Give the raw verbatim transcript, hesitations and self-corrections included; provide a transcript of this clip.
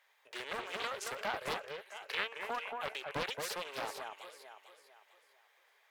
ᱫᱤᱱᱟᱹᱢ ᱦᱤᱞᱳᱜ ᱥᱮᱛᱟᱜ ᱨᱮ ᱰᱨᱮᱱ ᱠᱷᱚᱱ ᱟᱹᱰᱤ ᱵᱟᱹᱲᱤᱡ ᱥᱚ ᱧᱟᱢᱟ।